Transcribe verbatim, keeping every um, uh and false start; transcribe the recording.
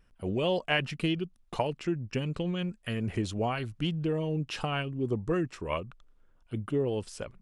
A well-educated, cultured gentleman and his wife beat their own child with a birch rod, a girl of seven.